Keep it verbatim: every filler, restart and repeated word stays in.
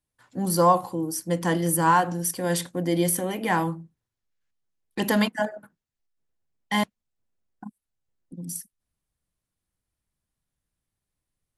uns óculos metalizados que eu acho que poderia ser legal. Eu também tava. É, nossa.